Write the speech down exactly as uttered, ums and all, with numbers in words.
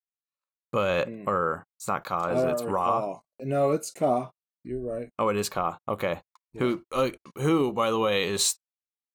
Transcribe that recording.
but mm. or it's not Ka, is it? It's Ra. Ka. No, it's Ka. You're right. Oh, it is Ka. Okay. Yeah. Who uh, who by the way is